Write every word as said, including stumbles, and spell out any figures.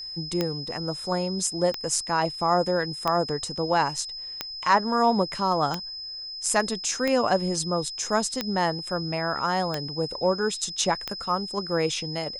doomed, and the flames lit the sky farther and farther to the west. Admiral McCulloch sent a trio of his most trusted men from Mare Island with orders to check the conflagration at